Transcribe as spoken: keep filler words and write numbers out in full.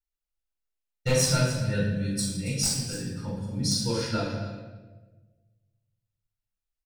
Deshalb werden wir zunächst über den Kompromissvorschlag